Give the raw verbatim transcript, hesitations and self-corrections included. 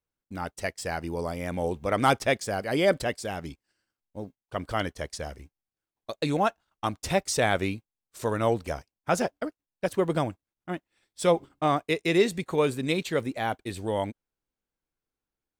not tech savvy. Well, I am old, but I'm not tech savvy. I am tech savvy. Well, I'm kind of tech savvy. Uh, you know what? I'm tech savvy for an old guy. How's that? All right. That's where we're going. All right. So uh, it, it is because the nature of the app is wrong.